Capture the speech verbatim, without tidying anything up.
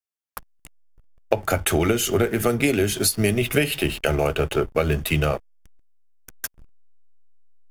Ob katholisch oder evangelisch ist mir nicht wichtig, erläuterte Valentina.